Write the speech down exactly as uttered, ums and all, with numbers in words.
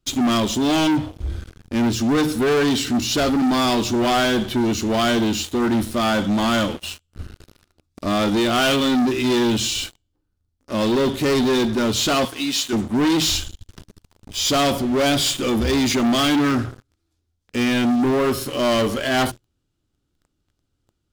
sixty miles long, and its width varies from seven miles wide to as wide as thirty-five miles. Uh, the island is uh, located uh, southeast of Greece, southwest of Asia Minor, and north of Africa.